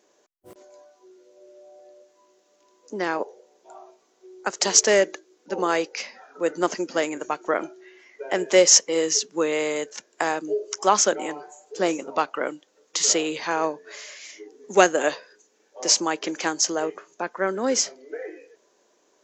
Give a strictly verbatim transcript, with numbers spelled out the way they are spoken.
Now, I've tested the mic with nothing playing in the background, and this is with um, Glass Onion playing in the background to see how whether this mic can cancel out background noise.